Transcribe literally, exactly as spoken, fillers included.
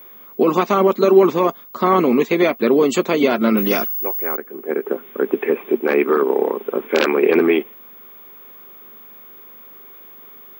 Ol hasabatlar bolsa kanuny sebäpleri boýunça taýýarlanylýar. Knock out a competitor or a detested neighbor or a family enemy.